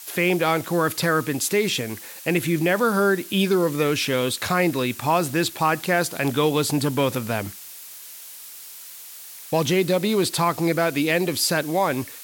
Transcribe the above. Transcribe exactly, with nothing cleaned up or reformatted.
famed encore of Terrapin Station. And if you've never heard either of those shows, kindly pause this podcast and go listen to both of them. While J W is talking about the end of set one,